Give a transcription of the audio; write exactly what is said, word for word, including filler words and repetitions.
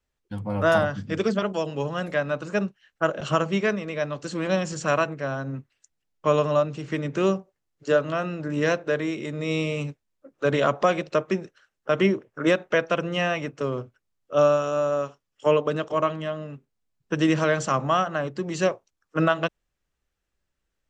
Nah, kalau Nah, Karvi. itu kan sebenarnya bohong-bohongan kan. Nah, terus kan Har- Harvey kan ini kan waktu sebelumnya kan ngasih saran kan. Kalau ngelawan Vivin itu jangan lihat dari ini dari apa gitu, tapi tapi lihat patternnya gitu. Eh kalau banyak orang yang terjadi hal yang sama, nah itu bisa menangkan